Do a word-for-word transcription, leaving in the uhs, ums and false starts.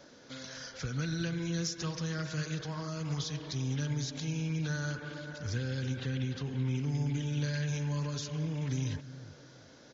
فمن لم يستطع فإطعام ستين مسكينا ذلك لتؤمنوا بالله ورسوله